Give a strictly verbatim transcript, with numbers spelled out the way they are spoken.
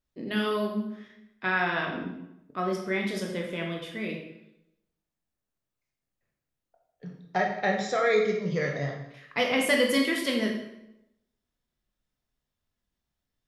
know um, all these branches of their family tree. I I'm sorry, I didn't hear that. I I said it's interesting that